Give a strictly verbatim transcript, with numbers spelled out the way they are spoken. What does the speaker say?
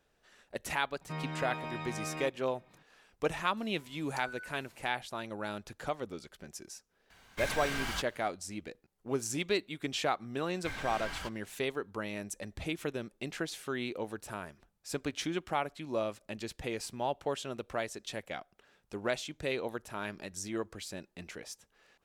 a tablet to keep track of your busy schedule. But how many of you have the kind of cash lying around to cover those expenses? That's why you need to check out Zeebit. With Zeebit, you can shop millions of products from your favorite brands and pay for them interest-free over time. Simply choose a product you love and just pay a small portion of the price at checkout. The rest you pay over time at zero percent interest.